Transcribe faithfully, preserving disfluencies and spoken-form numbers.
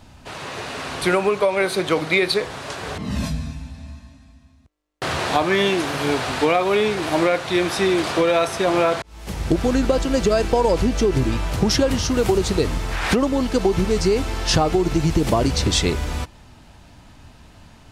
তৃণমূল কংগ্রেসে যোগ দিয়েছে। আমি গোড়াগড়ি আমরা টিএমসি করে আসছি। আমরা উপনির্বাচনে জয়ের পর অধীর চৌধুরী হুঁশিয়ারির সুরে বলেছিলেন, তৃণমূলকে বোধিবে যে সাগর দিঘিতে বাড়ি ছেসে।